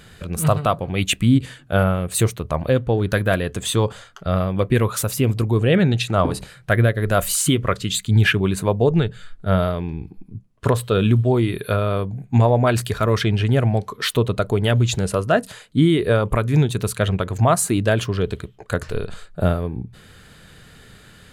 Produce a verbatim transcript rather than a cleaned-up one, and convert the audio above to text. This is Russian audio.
стартапам, эйч пи, э, все, что там Apple и так далее, это все, э, во-первых, совсем в другое время начиналось, тогда, когда все практически ниши были свободны, э, просто любой э, маломальски хороший инженер мог что-то такое необычное создать и э, продвинуть это, скажем так, в массы, и дальше уже это как-то... Э,